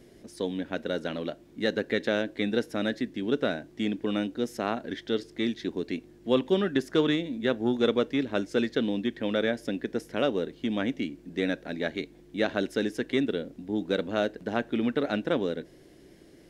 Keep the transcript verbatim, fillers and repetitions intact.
सौम्य हा त्रास जाणवला। या धक्क्याच्या केंद्रस्थानाची तीव्रता तीन पूर्णांक सहा रिश्टर स्केलची होती। व्होल्केनो डिस्कवरी या भूगर्भातील हालचालीच्या नोंदी ठेवणाऱ्या संकेतस्थळावर ही माहिती देण्यात आली आहे। या हालचालीचं केंद्र भूगर्भात दहा किलोमीटर अंतरावर